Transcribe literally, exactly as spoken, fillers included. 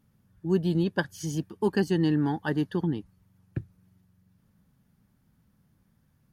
Whodini participe occasionnellement à des tournées.